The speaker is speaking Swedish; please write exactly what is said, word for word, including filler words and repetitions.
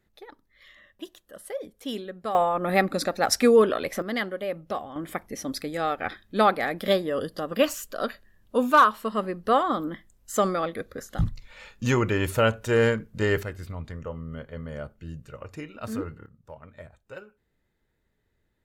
riktar sig till barn och hemkunskapslärare, skolor liksom, men ändå det är barn faktiskt som ska göra, laga grejer utav rester. Och varför har vi barn som målgrupp, Rustan? Jo, det är för att eh, det är faktiskt någonting de är med att bidra till. Alltså mm. barn äter